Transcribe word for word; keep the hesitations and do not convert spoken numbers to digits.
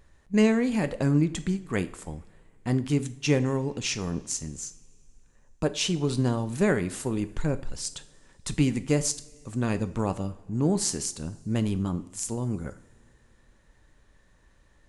Mary had only to be grateful and give general assurances, but she was now very fully purposed to be the guest of neither brother nor sister many months longer.